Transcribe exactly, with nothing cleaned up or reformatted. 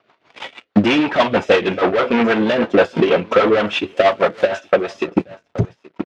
Dean compensated by working relentlessly on programs she thought were best for the city.